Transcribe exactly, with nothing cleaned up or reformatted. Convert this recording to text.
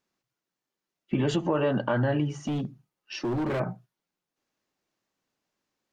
Filosofoaren analisi zuhurra.